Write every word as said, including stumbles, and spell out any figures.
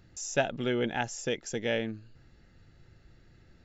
Set blue in S six again.